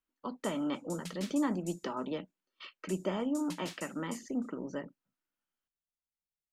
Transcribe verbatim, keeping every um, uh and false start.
Ottenne una trentina di vittorie, criterium e kermesse incluse.